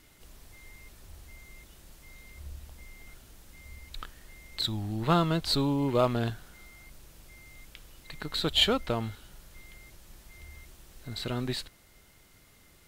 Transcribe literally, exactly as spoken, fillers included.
Czuwamy, czuwamy. Tylko kso, що там? Ten srandist...